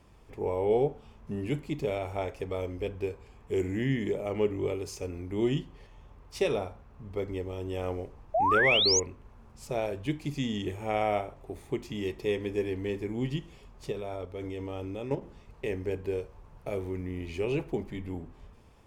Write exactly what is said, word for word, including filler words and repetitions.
trois o jokkita ha keɓa bedda rue Amadou Alassane Ndoye cela bangue ma ñaamo ndewa ɗon sa jokkiti ha ko foti e temedere métre uji cela bangue ma nano e bedda avenue Georges Pompidou